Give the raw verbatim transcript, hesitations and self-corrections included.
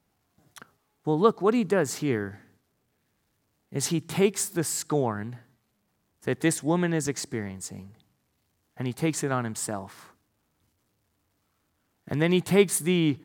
Well, look, what he does here is he takes the scorn that this woman is experiencing and he takes it on himself. And then he takes the